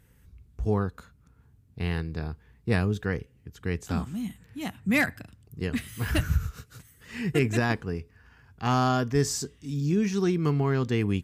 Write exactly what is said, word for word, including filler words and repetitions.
pork, and uh, yeah, it was great. It's great stuff. Oh man, yeah, America. Yeah, exactly. Uh, this usually Memorial Day week